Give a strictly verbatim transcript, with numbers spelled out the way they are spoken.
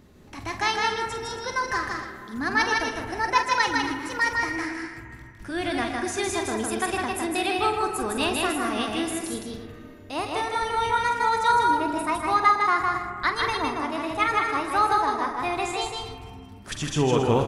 戦いの道に行くのか。今までと逆の立場になっちまったな。クールな復讐者と見せかけたツンデレポンコツお姉さんが エーツー 好き。 エーツー のいろいろな表情を見れて最高だった。アニメのおかげでキャラの解像度が上がって嬉しい。口調は変わ